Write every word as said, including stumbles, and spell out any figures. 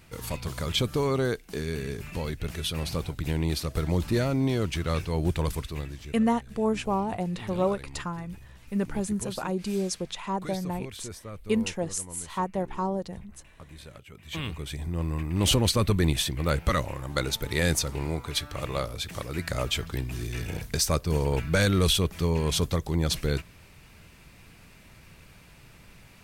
Ho fatto il calciatore e poi perché sono stato opinionista per molti anni ho girato, ho avuto la fortuna di girare. In that bourgeois and heroic time, in the presence of ideas which had their knights, interests had their paladins. A disagio, diciamo mm. così. Non, non, non sono stato benissimo, dai, però una bella esperienza, comunque si parla, si parla di calcio, quindi è stato bello sotto, sotto alcuni aspetti.